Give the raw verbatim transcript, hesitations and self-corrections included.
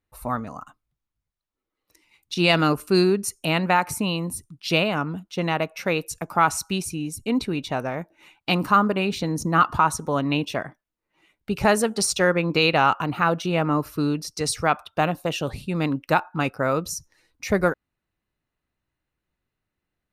formula. G M O foods and vaccines jam genetic traits across species into each other in combinations not possible in nature. Because of disturbing data on how G M O foods disrupt beneficial human gut microbes, trigger